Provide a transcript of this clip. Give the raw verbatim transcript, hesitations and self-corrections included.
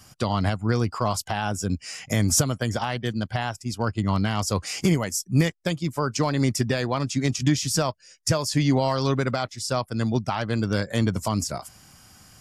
on have really crossed paths, and and some of the things I did in the past he's working on now. So anyways, Nick, thank you for joining me today. Why don't you introduce yourself, tell us who you are, a little bit about yourself, and then we'll dive into the into the fun stuff.